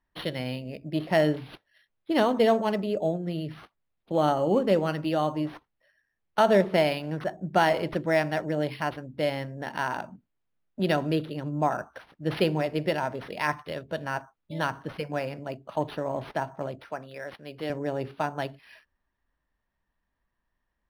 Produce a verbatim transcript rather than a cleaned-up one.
Tioning because, you know, they don't want to be only Flow. They want to be all these other things, but it's a brand that really hasn't been, um, you know, making a mark the same way. They've been obviously active, but not yeah. not the same way in like cultural stuff for like twenty years. And they did a really fun, like